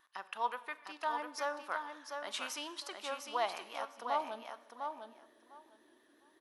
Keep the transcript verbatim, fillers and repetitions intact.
I've told her fifty times over, and she seems to give way at the moment.